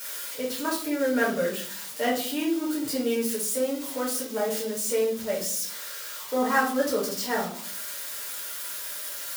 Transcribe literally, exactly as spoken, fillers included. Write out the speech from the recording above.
It must be remembered that he who continues the same course of life in the same place will have little to tell.